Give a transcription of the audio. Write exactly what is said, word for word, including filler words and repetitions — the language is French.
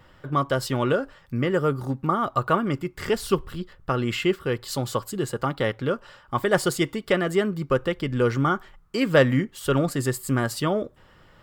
augmentation-là, mais le regroupement a quand même été très surpris par les chiffres qui sont sortis de cette enquête-là. En fait, la Société canadienne d'hypothèques et de logement évalue, selon ses estimations,